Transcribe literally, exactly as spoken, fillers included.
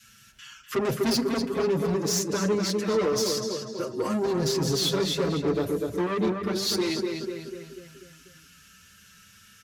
From the physical point of view, the studies tell us that loneliness is associated with a thirty percent